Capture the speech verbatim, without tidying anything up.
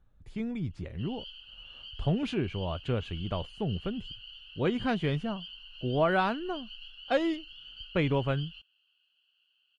听力减弱。同事说这是一道送分题，我一看选项，果然呢 A 贝多芬